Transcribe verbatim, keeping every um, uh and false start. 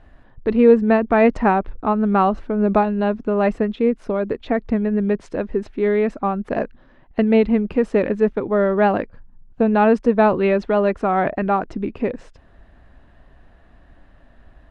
But he was met by a tap on the mouth from the button of the licentiate's sword that checked him in the midst of his furious onset, and made him kiss it as if it were a relic, though not as devoutly as relics are and ought to be kissed.